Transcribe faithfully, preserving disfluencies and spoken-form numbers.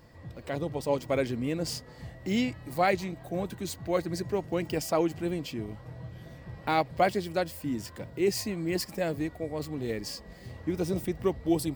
cartão postal de Pará de Minas, e vai de encontro que o esporte também se propõe, que é saúde preventiva. A prática de atividade física, esse mês que tem a ver com as mulheres. E o que está sendo feito proposto em